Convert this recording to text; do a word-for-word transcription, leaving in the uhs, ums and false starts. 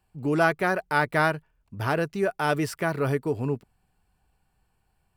गोलाकार आकार भारतीय आविष्कार रहेको हुनु